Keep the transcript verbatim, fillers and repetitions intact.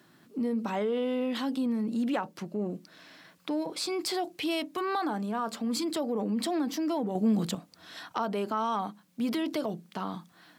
말하기는 입이 아프고 또 신체적 피해뿐만 아니라 정신적으로 엄청난 충격을 먹은 거죠. 아, 내가 믿을 데가 없다.